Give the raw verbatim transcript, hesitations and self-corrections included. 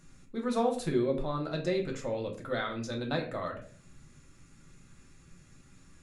We resolved to upon a day patrol of the grounds and a night guard.